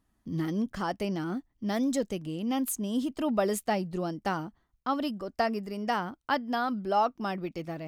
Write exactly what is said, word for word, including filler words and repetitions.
ನನ್ ಖಾತೆನ ನನ್ ಜೊತೆಗೆ ನನ್ ಸ್ನೇಹಿತ್ರೂ ಬಳಸ್ತಾ ಇದ್ರು ಅಂತ ಅವ್ರಿಗ್ ಗೊತ್ತಾಗಿದ್ರಿಂದ ಅದ್ನ ಬ್ಲಾಕ್ ಮಾಡ್ಬಿಟಿದಾರೆ.